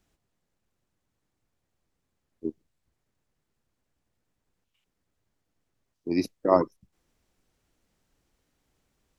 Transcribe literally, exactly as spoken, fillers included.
Mi dispiace.